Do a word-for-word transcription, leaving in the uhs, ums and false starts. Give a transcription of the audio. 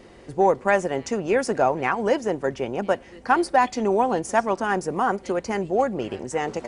Board president two years ago, now lives in Virginia, but comes back to New Orleans several times a month to attend board meetings and to